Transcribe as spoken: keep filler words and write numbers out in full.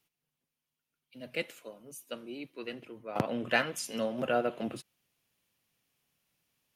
En aquest fons també hi podem trobar un gran nombre de composicions.